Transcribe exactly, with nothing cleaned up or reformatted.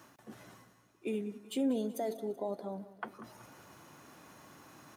与居民再度沟通